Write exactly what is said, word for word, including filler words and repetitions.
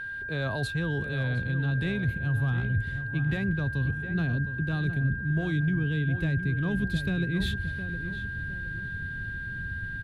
Uh, als heel uh, nadelig ervaren. Ik denk dat er nou ja, dadelijk een mooie nieuwe realiteit tegenover te stellen is.